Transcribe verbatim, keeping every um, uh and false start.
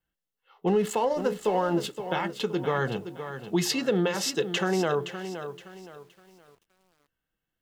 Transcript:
When we follow when the we thorns, follow the thorns back to the garden, to the garden we see the mess that turning our